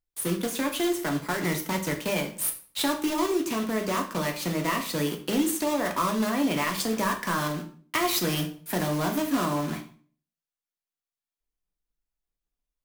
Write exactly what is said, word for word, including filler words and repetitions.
Sleep disruptions from partners, pets, or kids? Shop the all-new Temper-Adapt collection at Ashley, in-store or online at ashley dot com. Ashley, for the love of home.